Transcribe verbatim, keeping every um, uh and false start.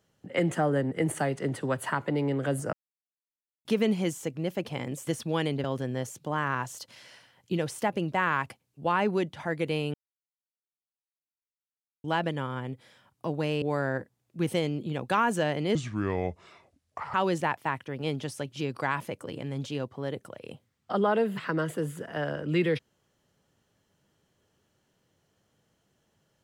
intel and insight into what's happening in Gaza. Given his significance, this one individual in this blast, you know, stepping back, why would targeting Lebanon away or within, you know, Gaza and Israel, how is that factoring in just like geographically and then geopolitically? A lot of Hamas's uh, leadership